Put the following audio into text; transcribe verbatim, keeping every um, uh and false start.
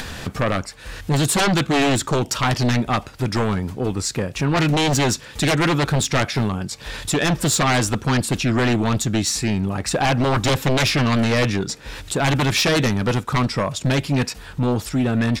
product. There's a term that we use called tightening up the drawing or the sketch, and what it means is to get rid of the construction lines, to emphasize the points that you really want to be seen, like to add more definition on the edges, to add a bit of shading, a bit of contrast, making it more three-dimensional.